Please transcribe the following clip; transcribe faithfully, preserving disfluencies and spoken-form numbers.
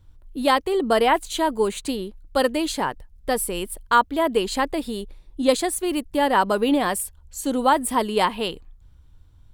यातील बऱ्याचशा गोष्टी परदेशात तसेच आपल्या देशातही यशस्वीरित्या राबविण्यास सुरुवात झाली आहे.